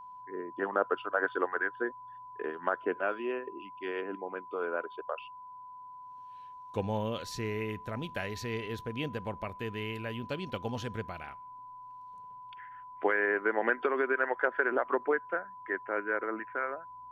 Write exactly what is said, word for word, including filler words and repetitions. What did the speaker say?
eh, que es una persona que se lo merece eh, más que nadie y que es el momento de dar ese paso. ¿Cómo se tramita ese expediente por parte del Ayuntamiento? ¿Cómo se prepara? Pues de momento lo que tenemos que hacer es la propuesta, que está ya realizada,